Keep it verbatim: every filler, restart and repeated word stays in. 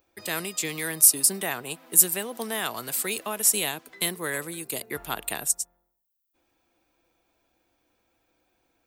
Downey Junior and Susan Downey is available now on the free Odyssey app and wherever you get your podcasts.